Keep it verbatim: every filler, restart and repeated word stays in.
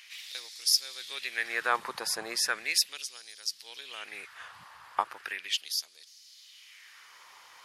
Evo, kroz sve ove godine nijedan puta se nisam ni smrzla, ni razbolila, ni, a poprilični sam već.